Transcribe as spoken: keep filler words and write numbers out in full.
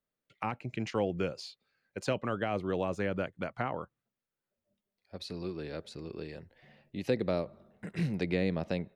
I can control this. It's helping our guys realize they have that, that power. Absolutely. Absolutely. And you think about the game, I think